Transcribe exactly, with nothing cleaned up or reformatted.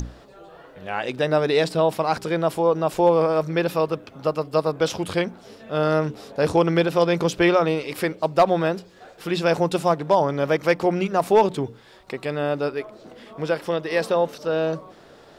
Ja, ik denk dat we de eerste helft van achterin naar voren, naar voren op het middenveld, dat dat, dat dat best goed ging. Uh, dat je gewoon het middenveld in kon spelen. Alleen ik vind op dat moment verliezen wij gewoon te vaak de bal. En uh, wij, wij komen niet naar voren toe. Kijk, en, uh, dat, ik, ik moet zeggen, ik vond dat de eerste helft uh,